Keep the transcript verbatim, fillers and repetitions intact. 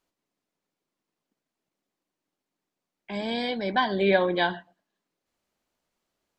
Ê, mấy bà liều nhở?